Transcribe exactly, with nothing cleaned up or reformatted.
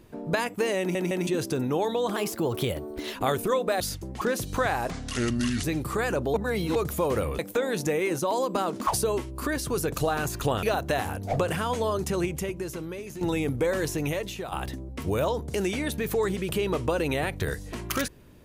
Back then, he just a normal high school kid. Our throwbacks, Chris Pratt, and these incredible yearbook photos. Thursday is all about, so Chris was a class clown. Got that. But how long till he'd take this amazingly embarrassing headshot? Well, in the years before he became a budding actor, Chris